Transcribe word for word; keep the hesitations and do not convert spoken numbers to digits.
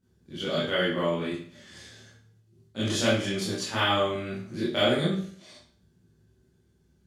It's like very rolly. And just entered into a town, is it Bellingham?